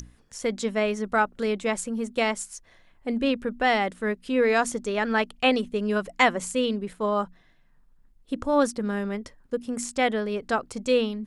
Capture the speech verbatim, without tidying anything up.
said Gervais abruptly, addressing his guests, "and be prepared for a curiosity unlike anything you have ever seen before." He paused a moment, looking steadily at Doctor Dean.